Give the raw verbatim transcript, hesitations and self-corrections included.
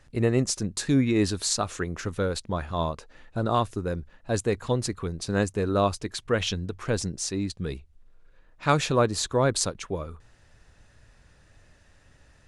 In an instant two years of suffering traversed my heart, and after them, as their consequence and as their last expression, the present seized me. How shall I describe such woe?